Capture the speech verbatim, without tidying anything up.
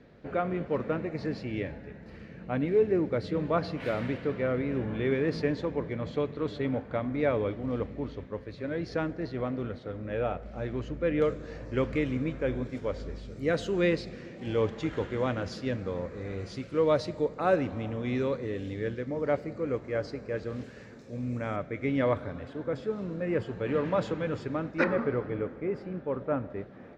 Un cambio importante que es el siguiente. A nivel de educación básica han visto que ha habido un leve descenso porque nosotros hemos cambiado algunos de los cursos profesionalizantes llevándolos a una edad algo superior, lo que limita algún tipo de acceso. Y a su vez, los chicos que van haciendo eh, ciclo básico ha disminuido el nivel demográfico, lo que hace que haya un, una pequeña baja en eso. Educación media superior más o menos se mantiene, pero que lo que es importante